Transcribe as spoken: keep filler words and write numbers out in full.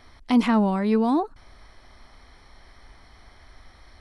And how are you all?